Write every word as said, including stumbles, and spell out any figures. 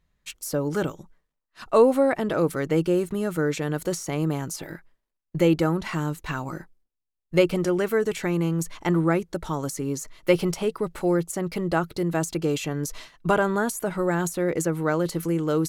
so little. Over and over they gave me a version of the same answer. They don't have power. They can deliver the trainings and write the policies, they can take reports and conduct investigations, but unless the harasser is of relatively low